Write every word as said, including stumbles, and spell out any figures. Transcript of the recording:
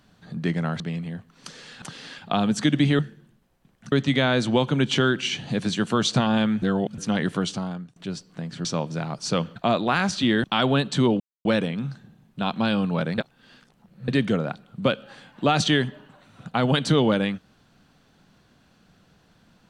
digging our being here. Um, it's good to be here with you guys. Welcome to church. If it's your first time, there, it's not your first time. Just thanks for yourselves out. So uh, last year, I went to a wedding, not my own wedding. I did go to that. But last year, I went to a wedding.